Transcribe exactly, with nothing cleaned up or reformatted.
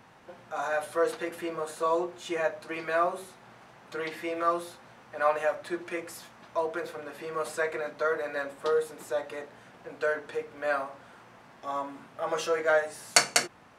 I have first pick female sold. She had three males, three females, and I only have two picks opens from the female, second and third, and then first and second and third pick male. Um, I'm gonna show you guys